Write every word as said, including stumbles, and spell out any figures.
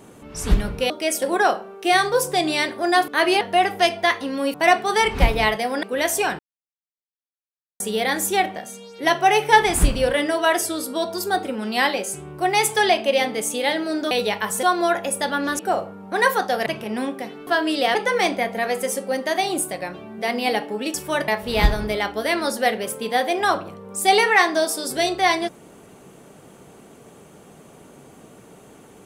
sino que, que aseguró que ambos tenían una abierta perfecta y muy para poder callar de una especulación. Si eran ciertas, la pareja decidió renovar sus votos matrimoniales. Con esto le querían decir al mundo que ella hace su amor estaba más co. Una fotografía que nunca. Familiar. Directamente a través de su cuenta de Instagram, Daniela publicó fotografía donde la podemos ver vestida de novia, celebrando sus veinte años.